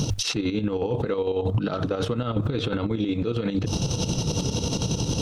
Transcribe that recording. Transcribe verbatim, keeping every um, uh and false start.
Sí, no, pero la verdad suena, pues, suena muy lindo, suena interesante.